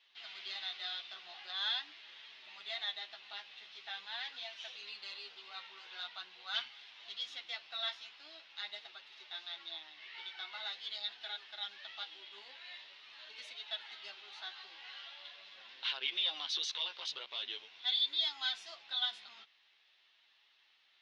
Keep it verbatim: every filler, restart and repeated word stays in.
kemudian ada termogan, kemudian ada tempat cuci tangan yang terdiri dari dua puluh delapan buah. Jadi setiap kelas itu ada tempat cuci tangannya. Jadi ditambah lagi dengan keran-keran tempat wudhu, itu sekitar tiga puluh satu. Hari ini yang masuk sekolah kelas berapa aja, Bu? Hari ini yang masuk kelas empat.